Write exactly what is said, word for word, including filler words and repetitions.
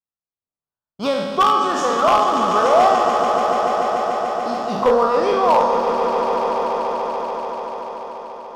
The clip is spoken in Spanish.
Y entonces el hombre, y, y como le digo,